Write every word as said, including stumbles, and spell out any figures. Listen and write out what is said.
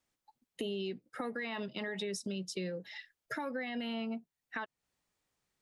the program introduced me to programming,